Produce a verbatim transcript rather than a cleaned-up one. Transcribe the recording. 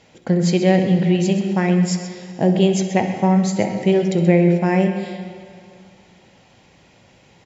consider increasing fines against platforms that fail to verify